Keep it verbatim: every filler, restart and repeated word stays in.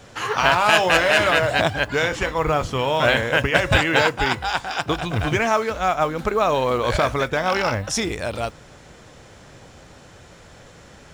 Ah, bueno. Yo decía con razón. Eh, V I P, V I P. ¿Tú, tú, tú tienes avión, avión privado? O sea, ¿fletean aviones? Sí, al rato.